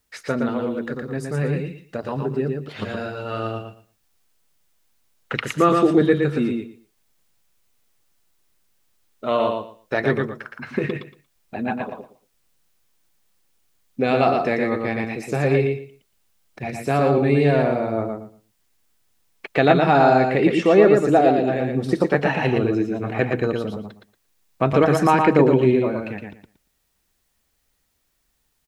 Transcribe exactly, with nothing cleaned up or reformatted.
استنى هقول لك، كانت اغنيه اسمها ايه بتاعت عمرو دياب؟ آه... كانت اسمها فوق اللي انت فيه. اه تعجبك. انا لا لا تعجبك، يعني تحسها ايه، تحسها اغنيه كلامها كئيب شويه، بس لا ال- الموسيقى بتاعتها حلوه لذيذه، انا بحب كده بصراحه. فانت روح اسمعها كده وقول لي ايه رايك يعني.